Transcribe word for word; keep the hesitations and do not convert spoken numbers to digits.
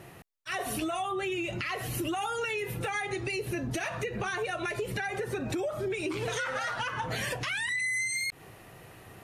I slowly, I slowly started to be seduced by him. Like he started to seduce me.